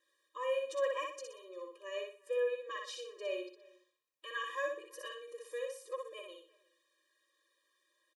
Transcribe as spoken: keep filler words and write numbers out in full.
I enjoyed acting in your play very much indeed, and I hope it's only the first of many.